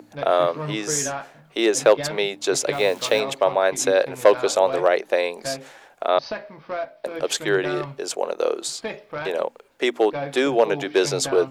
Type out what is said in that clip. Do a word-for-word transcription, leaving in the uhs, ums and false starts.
Um, he's he has helped me just again change my mindset and focus on the right things. Um, obscurity is one of those. You know, people do want to do business with